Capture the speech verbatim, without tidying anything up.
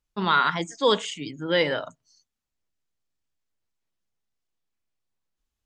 干嘛？还是作曲之类的？